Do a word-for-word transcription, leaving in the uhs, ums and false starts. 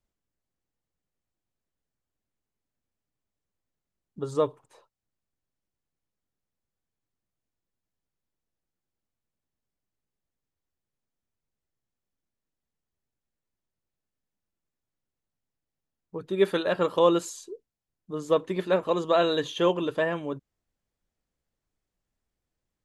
بالظبط. وتيجي في الاخر خالص. بالظبط، تيجي في الاخر خالص بقى للشغل، فاهم؟